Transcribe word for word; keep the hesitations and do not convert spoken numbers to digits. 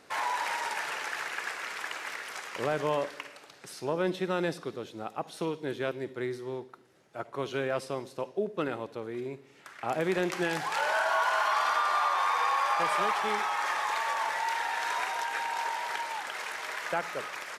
Lebo slovenčina neskutočná, absolútne žiadny prízvuk, akože ja som z toho úplne hotový a evidentne to svedčí takto.